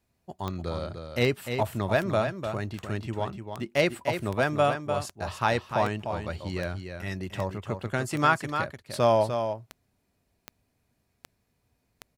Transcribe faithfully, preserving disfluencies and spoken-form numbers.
On the eighth of November twenty twenty-one, the eighth of November was a high point over here in the total cryptocurrency market cap. So